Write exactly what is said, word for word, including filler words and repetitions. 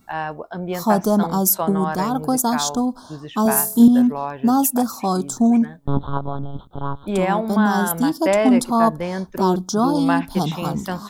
خادم از او درگذشت و از این نزد خاتون به نزدیک تونتاب در جایی پنهان رفت.